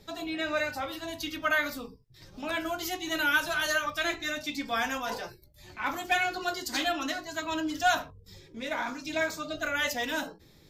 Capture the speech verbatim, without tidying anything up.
कति निर्णय गरेको छब्बिस गते चिठी पठाएको छु मलाई नोटिसै दिँदैन आज आज अचानक तेरो चिठी भएन भन्छ आफ्नो प्यानलको मान्छे छैन भन्दै त्यस्तो गर्न मिल्छ मेरो हाम्रो जिल्लाको स्वतन्त्र राय छैन